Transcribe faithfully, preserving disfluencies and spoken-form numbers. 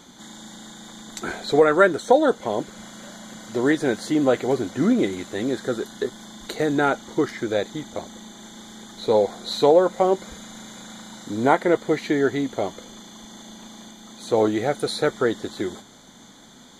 So when I ran the solar pump, the reason it seemed like it wasn't doing anything is because it, it cannot push through that heat pump. So solar pump, not going to push through your heat pump. So you have to separate the two.